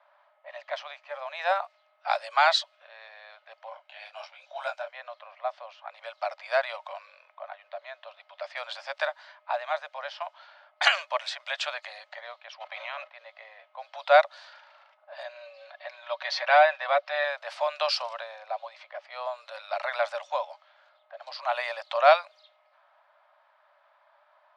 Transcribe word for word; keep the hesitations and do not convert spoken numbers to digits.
En el caso de Izquierda Unida, además eh, de porque nos vinculan también otros lazos a nivel partidario con, con ayuntamientos, diputaciones, etcétera, además de por eso, por el simple hecho de que creo que su opinión tiene que computar en, en lo que será el debate de fondo sobre la modificación de las reglas del juego. Tenemos una ley electoral